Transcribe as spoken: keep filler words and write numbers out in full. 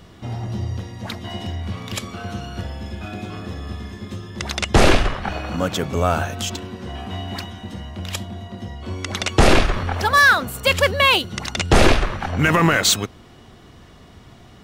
Much obliged. Come on, stick with me! Never mess with